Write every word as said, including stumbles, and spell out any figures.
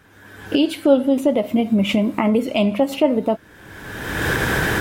Each fulfills a definite mission and is entrusted with a